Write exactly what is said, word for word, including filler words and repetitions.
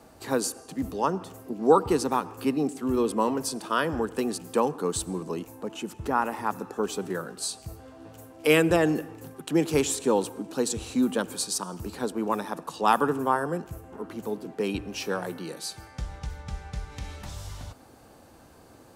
Because to be blunt, work is about getting through those moments in time where things don't go smoothly, but you've got to have the perseverance. And then communication skills we place a huge emphasis on because we want to have a collaborative environment where people debate and share ideas.